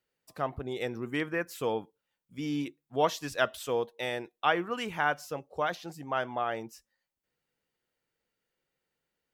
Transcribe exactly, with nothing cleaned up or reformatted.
company and reviewed it. So we watched this episode, and I really had some questions in my mind